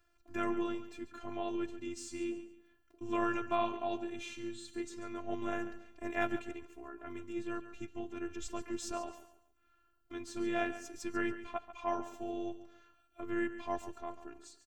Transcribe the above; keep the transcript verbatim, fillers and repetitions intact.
they're willing to come all the way to D C, learn about all the issues facing on the homeland, and advocating for it. I mean, these are people that are just like yourself. And so, yeah, it's, it's a very po- powerful, a very powerful conference.